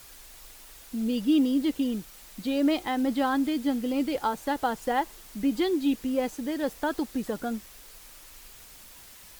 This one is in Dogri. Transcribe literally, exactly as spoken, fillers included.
मिगी निं जकीन जे में ऐमज़ान दे जंगलें दे आस्सै पास्सै बिजन जीपीऐस्स दे रस्ता तुप्पी सकङ।